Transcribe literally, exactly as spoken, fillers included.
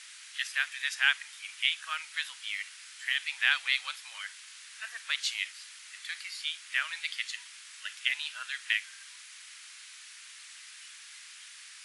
Just after this happened came Hakon Grizzlebeard, tramping that way once more, as if by chance, and took his seat down in the kitchen like any other beggar.